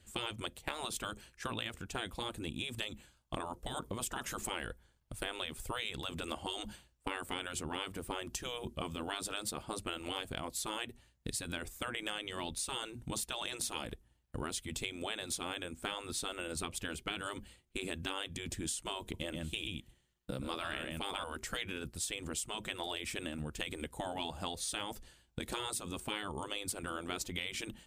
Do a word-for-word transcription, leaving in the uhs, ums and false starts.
five McAllister shortly after ten o'clock in the evening on a report of a structure fire. A family of three lived in the home. Firefighters arrived to find two of the residents, a husband and wife, outside. They said their thirty-nine-year-old son was still inside. A rescue team went inside and found the son in his upstairs bedroom. He had died due to smoke and heat. The mother and father were treated at the scene for smoke inhalation and were taken to Corewell Health South. The cause of the fire remains under investigation.